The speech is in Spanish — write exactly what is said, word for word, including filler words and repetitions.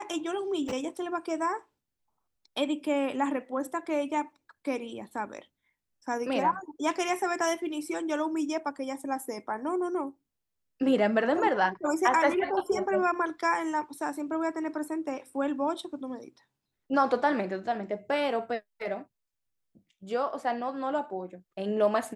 eh, yo la humillé, ella se le va a quedar es de que la respuesta que ella quería saber. O sea, de que Mira, ah, ella quería saber esta definición, yo la humillé para que ella se la sepa. No, no, no. mira, en verdad, en verdad, Como dice, hasta a mí lo cierto que siempre me punto. va a marcar, en la, o sea, siempre voy a tener presente fue el boche que tú me diste. No, totalmente, totalmente, pero, pero, yo, o sea, no, no lo apoyo en lo más